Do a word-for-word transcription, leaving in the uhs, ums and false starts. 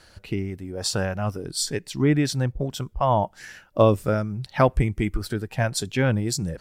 Turkey, the U S A and others. It really is an important part of um, helping people through the cancer journey, isn't it?